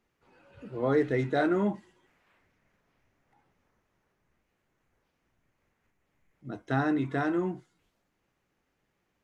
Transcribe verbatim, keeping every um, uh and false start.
רועי, אתה איתנו? מתן איתנו?